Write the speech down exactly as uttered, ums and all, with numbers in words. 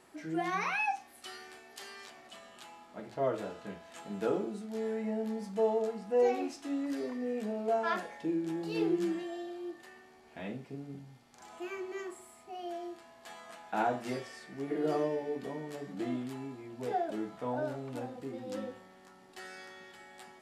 Bread? My guitar's out there. And those Williams boys, they still mean a lot to me. Hank and Tennessee. I guess we're all gonna be what we're gonna be.